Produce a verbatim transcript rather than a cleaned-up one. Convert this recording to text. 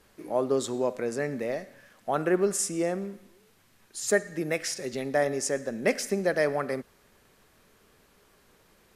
all those who were present there, Honorable C M set the next agenda and he said the next thing that I want